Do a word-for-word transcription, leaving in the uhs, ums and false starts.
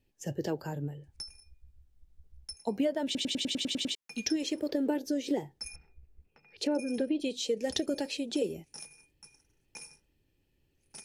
Zapytał Karmel. Obiadam się i czuję się potem bardzo źle. Chciałabym dowiedzieć się, dlaczego tak się dzieje.